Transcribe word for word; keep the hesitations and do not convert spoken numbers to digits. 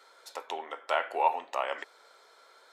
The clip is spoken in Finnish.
sitä tunnetta ja kuohuntaa ja